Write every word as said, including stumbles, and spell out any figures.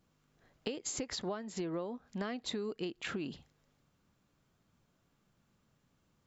eight six one zero nine two eight three.